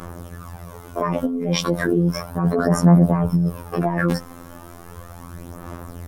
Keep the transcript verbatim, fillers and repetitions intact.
در این رشته توییت و دو قسمت بعدی که در روز